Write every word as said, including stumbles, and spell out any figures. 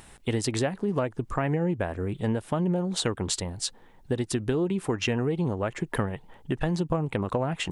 It is exactly like the primary battery in the fundamental circumstance that its ability for generating electric current depends upon chemical action.